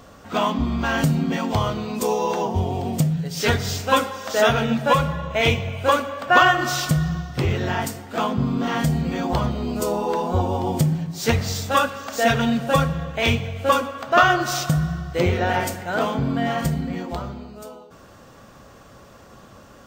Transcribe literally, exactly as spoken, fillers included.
Come and me one go home. Six foot, seven foot, eight foot bunch. Daylight come and me one go home. Six foot, seven foot, eight foot bunch. Daylight come and